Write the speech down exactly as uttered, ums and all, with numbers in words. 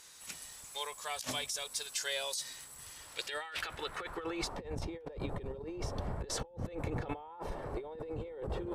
motocross bikes out to the trails. But there are a couple of quick release pins here that you can release. This whole thing can come off. The only thing here are two